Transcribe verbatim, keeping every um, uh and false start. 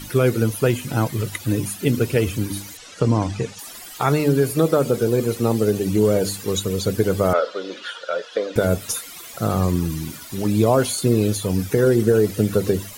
global inflation outlook and its implications for markets? I mean, there's no doubt that the latest number in the U S was, was a bit of a relief. I think that um, we are seeing some very, very tentative